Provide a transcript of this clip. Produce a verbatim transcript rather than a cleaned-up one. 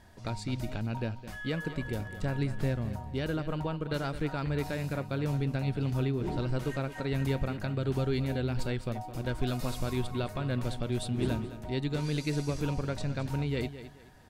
lokasi di Kanada. Yang ketiga, Charlize Theron. Dia adalah perempuan berdarah Afrika Amerika yang kerap kali membintangi film Hollywood. Salah satu karakter yang dia perankan baru-baru ini adalah Cypher pada film Fast Furious delapan dan Fast Furious sembilan. Dia juga memiliki sebuah film production company yaitu